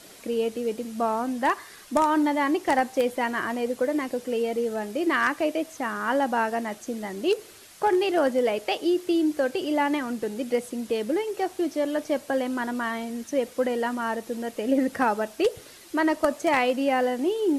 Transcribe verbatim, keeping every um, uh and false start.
Creativity బాగుందా బాగున్నదా అని ఖరాబ్ చేశానా అనేది కూడా నాకు క్లియర్ ఇవ్వండి. నాకైతే చాలా బాగా నచ్చిందండి. కొన్ని రోజులైతే ఈ థీమ్ తోటి ఇలానే ఉంటుంది డ్రెస్సింగ్ టేబుల్. ఇంకా ఫ్యూచర్లో చెప్పలేం, మన మైండ్స్ ఎప్పుడు ఎలా మారుతుందో తెలియదు కాబట్టి మనకు వచ్చే ఐడియాలని